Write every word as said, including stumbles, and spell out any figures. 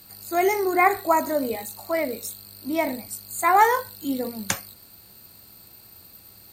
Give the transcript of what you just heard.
Suelen durar cuatro días: jueves, viernes, sábado y domingo.